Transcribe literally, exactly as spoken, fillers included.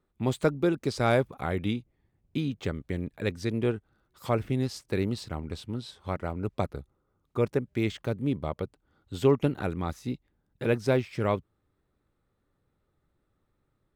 مستقبل کِسایف آیہ D E champion Alexander خلیفینس ترٛیٚیمِس rounds منٛز ہراونہٕ پتہٕ کٔر تٔمۍ پیش قدمی باپتھ زولٹن الماسی، الیگزیہ شیروو